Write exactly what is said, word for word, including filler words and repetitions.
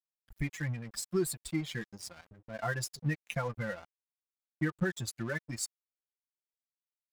featuring an exclusive t-shirt design by artist Nick Calavera. Your purchase directly